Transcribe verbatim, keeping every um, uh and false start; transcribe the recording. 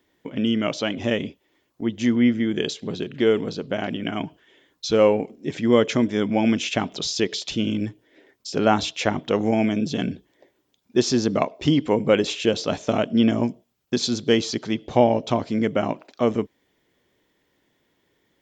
an email saying, hey, would you review this? Was it good? Was it bad? You know? So if you are turning to Romans chapter sixteen, it's the last chapter of Romans, and this is about people, but it's just, I thought, you know, this is basically Paul talking about other